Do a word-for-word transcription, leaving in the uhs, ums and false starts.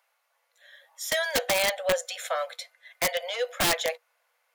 Soon the band was defunct, and a new project